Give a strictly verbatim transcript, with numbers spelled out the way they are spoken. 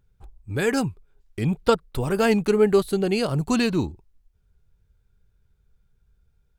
Madam, ఇంత త్వరగా increment వస్తుందని అనుకోలేదు!